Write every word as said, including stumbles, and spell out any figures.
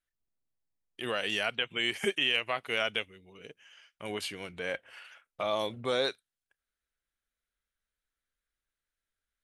Right. Yeah, I definitely, yeah, if I could, I definitely would. I'm with you on that. Um, but